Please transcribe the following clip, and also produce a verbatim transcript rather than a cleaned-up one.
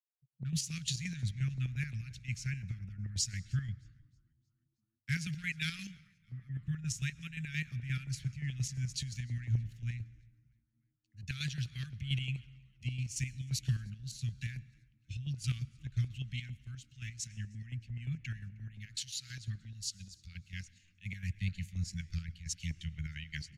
No slouches either, as we all know that. A lot to be excited about with our Northside crew. As of right now, I'm recording this late Monday night. I'll be honest with you. You're listening to this Tuesday morning, hopefully. The Dodgers are beating the Saint Louis Cardinals, so if that holds up, the Cubs will be in first place on your morning commute or your morning exercise, wherever you listen to this podcast. And again, I thank you for listening to the podcast. Can't do it without you guys.